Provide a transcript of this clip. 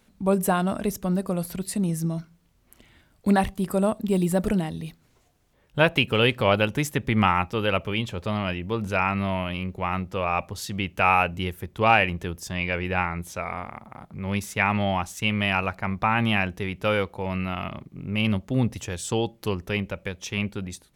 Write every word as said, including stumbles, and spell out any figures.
Bolzano risponde con l'ostruzionismo. Un articolo di Elisa Brunelli. L'articolo ricorda il triste primato della provincia autonoma di Bolzano in quanto a possibilità di effettuare l'interruzione di gravidanza. Noi siamo, assieme alla Campania, il territorio con meno punti, cioè sotto il trenta per cento di